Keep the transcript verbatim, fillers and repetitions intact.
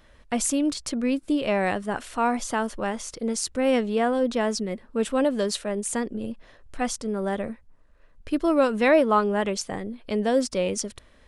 I seemed to breathe the air of that far southwest in a spray of yellow jasmine which one of those friends sent me, pressed in a letter. People wrote very long letters then, in those days of